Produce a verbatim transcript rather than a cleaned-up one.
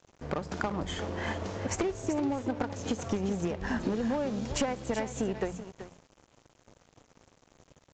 просто камыш. Встретить его можно практически везде, в любой части России. То есть